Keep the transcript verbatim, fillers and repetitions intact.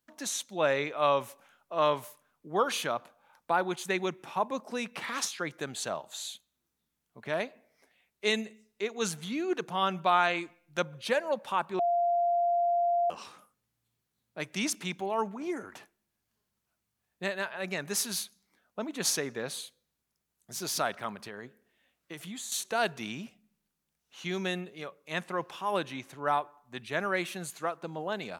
display of, of worship by which they would publicly castrate themselves, okay? And it was viewed upon by the general population. Like, these people are weird. Now, now, again, this is, let me just say this. This is a side commentary. If you study human you know, anthropology throughout the generations, throughout the millennia,